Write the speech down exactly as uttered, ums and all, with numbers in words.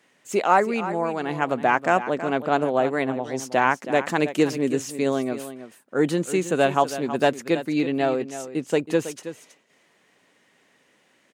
See, I read more when I have a backup, like when I've gone to the library and have a whole stack. That kind of gives me this feeling of urgency, so that helps me. But that's good for you to know. It's it's like just